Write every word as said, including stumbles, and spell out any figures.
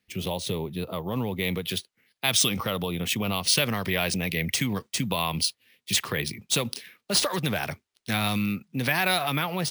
which was also a run rule game, but just absolutely incredible. You know, she went off seven R B Is in that game, two two bombs, just crazy. So let's start with Nevada. Um, Nevada, a Mountain West